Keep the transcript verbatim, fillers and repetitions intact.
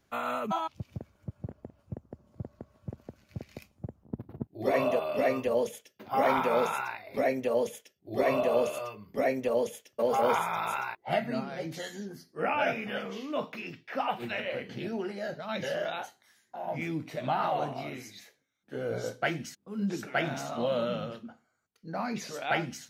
Brain dust, brain dust, brain dust, brain dust, brain dust, dust. Heavy mittens, ride a lucky coffin. Peculiar, nice new technologies, space, underground, space worm, nice space.